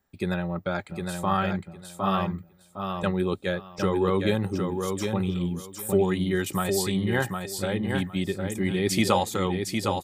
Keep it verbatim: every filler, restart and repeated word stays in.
and then I went back and then I went fine, back and it was fine. Um, then we look at um, Joe Rogan, who was twenty-four years my senior, my senior, right? He beat it in three days. He's also he's also